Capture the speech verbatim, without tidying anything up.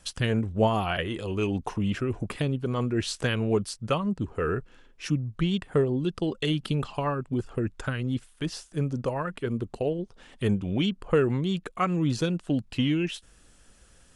understand why a little creature who can't even understand what's done to her should beat her little aching heart with her tiny fist in the dark and the cold, and weep her meek, unresentful tears?